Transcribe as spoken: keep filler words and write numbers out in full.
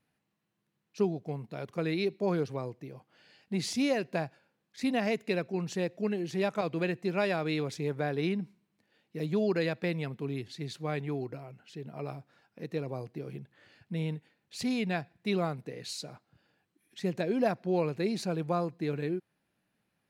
sukukuntaa, jotka oli pohjoisvaltio, niin sieltä sinä hetkenä, kun se, kun se jakautui, vedettiin rajaviiva siihen väliin, ja Juuda ja Benjam tuli siis vain Juudaan, siinä ala etelävaltioihin, niin siinä tilanteessa sieltä yläpuolelta Israelin valtioiden